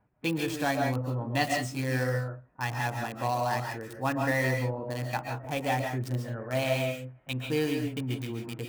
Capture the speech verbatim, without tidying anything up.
Fingers starting to look a little messy here. I have my ball actor as one variable, then I've got my peg actors in an array, and clearly the thing to do would be to